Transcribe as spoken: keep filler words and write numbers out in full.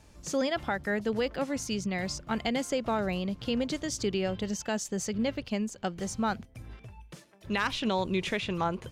Selena Parker, the W I C overseas nurse on N S A Bahrain, came into the studio to discuss the significance of this month. National Nutrition Month